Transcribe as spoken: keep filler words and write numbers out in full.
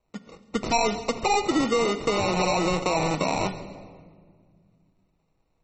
Because the